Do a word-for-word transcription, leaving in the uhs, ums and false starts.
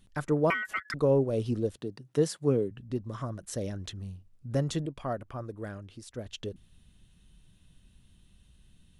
After one to go away he lifted, This word did Muhammad say unto me. Then to depart upon the ground he stretched it.